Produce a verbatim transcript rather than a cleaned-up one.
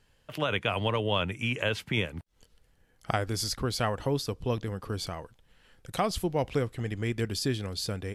Athletic on one oh one E S P N. Hi, this is Chris Howard, host of Plugged In with Chris Howard. The College Football Playoff Committee made their decision on Sunday